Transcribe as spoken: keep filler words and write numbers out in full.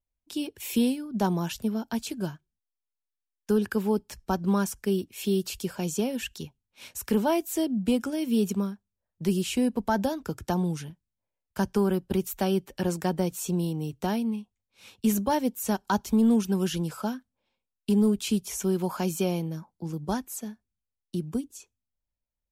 фею домашнего очага. Только вот под маской феечки-хозяюшки скрывается беглая ведьма, да еще и попаданка к тому же, которой предстоит разгадать семейные тайны, избавиться от ненужного жениха и научить своего хозяина улыбаться и быть